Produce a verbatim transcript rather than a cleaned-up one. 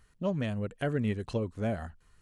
No man would ever need a cloak there.